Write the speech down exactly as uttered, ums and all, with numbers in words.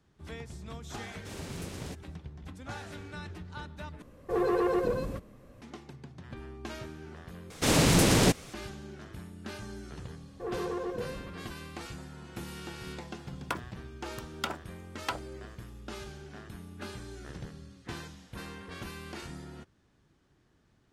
Face no shame. Tonight, tonight, I dump.